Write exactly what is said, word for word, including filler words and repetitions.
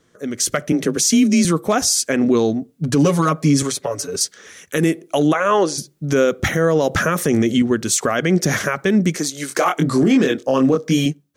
am expecting to receive these requests and will deliver up these responses. And it allows the parallel pathing that you were describing to happen because you've got agreement on what the